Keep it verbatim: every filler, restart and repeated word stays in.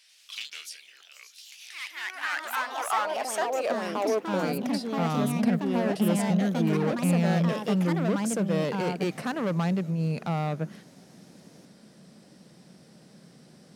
You sent me a PowerPoint um, kind of prior to this interview, and from the looks of it, it, it kind of reminded me of